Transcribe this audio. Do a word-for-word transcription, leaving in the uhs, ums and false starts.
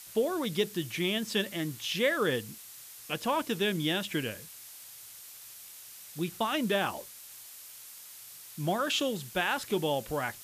Before we get to Jansen and Jared, I talked to them yesterday. We find out Marshall's basketball practice